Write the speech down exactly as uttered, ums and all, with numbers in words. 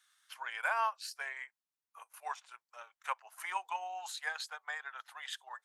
three and outs. They forced a, a couple field goals. Yes, that made it a three-score